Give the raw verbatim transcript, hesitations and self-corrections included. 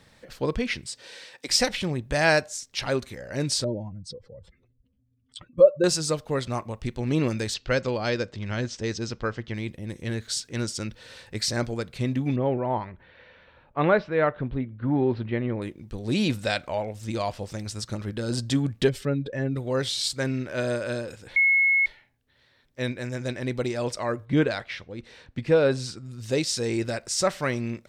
for the patients, exceptionally bad childcare, and so on and so forth. But this is, of course, not what people mean when they spread the lie that the United States is a perfect, unique, innocent example that can do no wrong. Unless they are complete ghouls who genuinely believe that all of the awful things this country does do different and worse than uh, uh, and and then anybody else are good, actually, because they say that suffering